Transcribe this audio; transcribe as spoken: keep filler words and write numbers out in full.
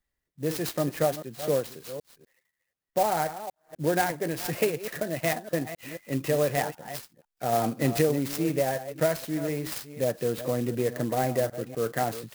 This is from trusted sources. But we're not going to say it's going to happen until it happens. Um, until we see that press release that there's going to be a combined effort for a constitutional